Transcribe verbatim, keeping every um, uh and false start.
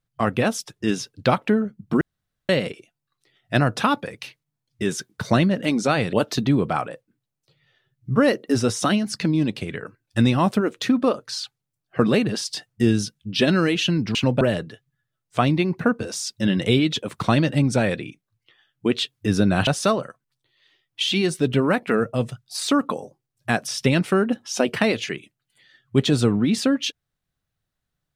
Our guest is Doctor Britt Ray, and our topic is climate anxiety, what to do about it. Britt is a science communicator and the author of two books. Her latest is Generation Dread, Finding Purpose in an Age of Climate Anxiety, which is a national bestseller. She is the director of Circle at Stanford Psychiatry, which is a research